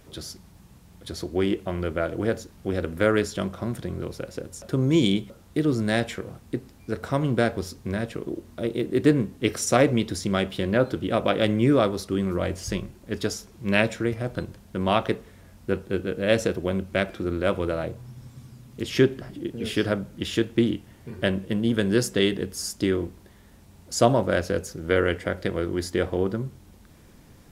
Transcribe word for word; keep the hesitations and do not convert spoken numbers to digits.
just just way undervalued. We had we had a very strong confidence in those assets. To me, it was natural. It the coming back was natural. I, it, it didn't excite me to see my P and L to be up. I, I knew I was doing the right thing. It just naturally happened. The market, the, the, the asset went back to the level that I it should it yes. should have it should be. Mm-hmm. And and even this date, it's still some of the assets very attractive. We still hold them.